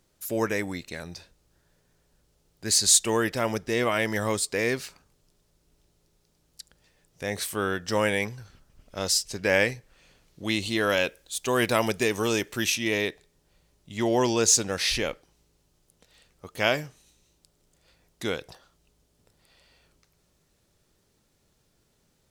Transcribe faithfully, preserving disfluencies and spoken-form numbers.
four-day weekend. This is Storytime with Dave. I am your host, Dave. Thanks for joining us today. We here at Storytime with Dave really appreciate your listenership. Okay? Good.